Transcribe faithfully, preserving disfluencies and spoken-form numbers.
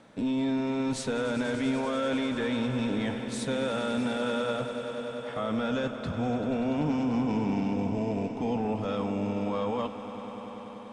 الإنسان بوالديه إحسانا حملته أمه كرها